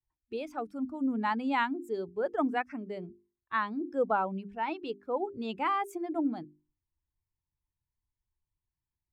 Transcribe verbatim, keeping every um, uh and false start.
बे सावथुनखौ नुनानै आं जोबोद रंजाखांदों। आं गोबावनिफ्राय बेखौ नेगासिनो दंमोन।